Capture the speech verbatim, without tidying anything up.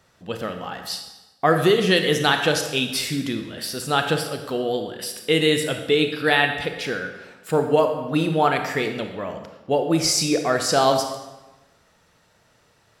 with our lives. Our vision is not just a to-do list. It's not just a goal list. It is a big, grand picture for what we want to create in the world, what we see ourselves